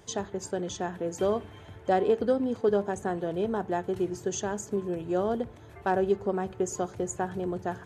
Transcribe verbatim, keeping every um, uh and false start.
شهرستان شهرضا در اقدامی خداپسندانه مبلغ دویست و شصت میلیون ریال برای کمک به ساخت صحن متخصص